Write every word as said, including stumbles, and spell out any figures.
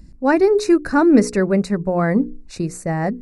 "Why didn't you come, Mister Winterbourne?" she said.